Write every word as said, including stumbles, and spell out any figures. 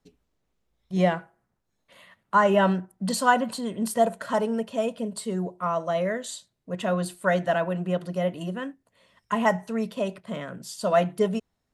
Yeah. I um decided to, instead of cutting the cake into uh, layers, which I was afraid that I wouldn't be able to get it even, I had three cake pans. So I divvied